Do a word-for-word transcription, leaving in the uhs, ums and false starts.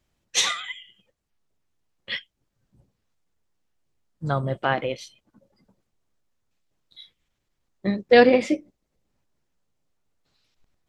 No me parece. En teoría sí.